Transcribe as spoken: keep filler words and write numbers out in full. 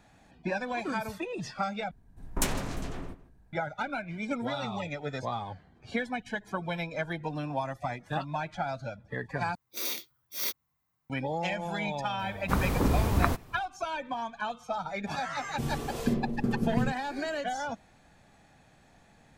The other way, how to feet? Uh, yeah. Yeah, I'm not. You can really wow. wing it with this. Wow. Here's my trick for winning every balloon water fight from yep. my childhood. Here it comes. Win oh. every time, and you make a total net. Outside, Mom, outside. Four and a half minutes.